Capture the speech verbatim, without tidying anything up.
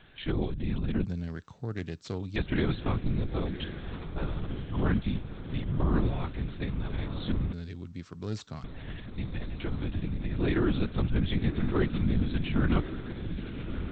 show a day later than I recorded it. So yesterday I was talking about uh, Grunty, the Murloc, and saying that I assumed that it would be for BlizzCon. The advantage of editing a day later is that sometimes you get the breaking news, and sure enough,